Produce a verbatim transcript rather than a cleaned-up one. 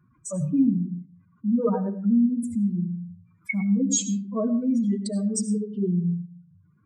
For him, you are a green field, from which he always returns with gain.